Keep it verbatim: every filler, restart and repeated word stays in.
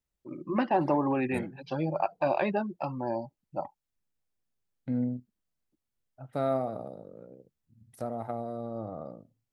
ماذا عن دور الوالدين؟ هل تغير أ- أيضا أم لا؟ مم. فبصراحة